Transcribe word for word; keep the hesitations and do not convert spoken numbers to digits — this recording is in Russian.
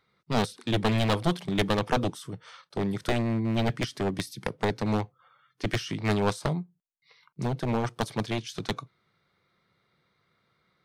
ну, либо не на внутренний, либо на продукт свой, то никто не напишет его без тебя. Поэтому ты пиши на него сам, но ты можешь посмотреть что-то как